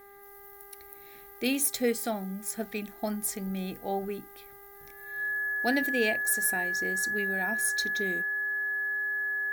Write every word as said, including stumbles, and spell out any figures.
These two songs have been haunting me all week. One of the exercises we were asked to do